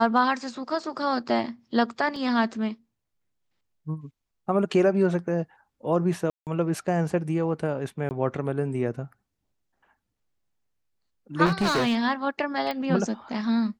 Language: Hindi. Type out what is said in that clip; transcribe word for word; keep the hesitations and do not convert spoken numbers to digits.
और बाहर से सूखा सूखा होता है, लगता नहीं है हाथ में। हम्म, हाँ मतलब केला भी हो सकता है। और भी सब मतलब इसका आंसर दिया हुआ था, इसमें वाटरमेलन दिया था। लेकिन ठीक हाँ है। यार, वाटरमेलन भी हो मतलब सकता है, हाँ।